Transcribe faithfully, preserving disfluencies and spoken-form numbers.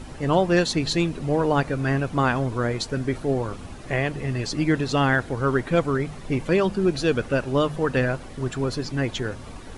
In all this he seemed more like a man of my own race than before, and in his eager desire for her recovery he failed to exhibit that love for death which was his nature.